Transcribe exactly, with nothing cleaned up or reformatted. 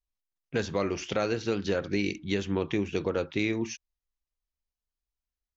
Les balustrades del jardí i els motius decoratius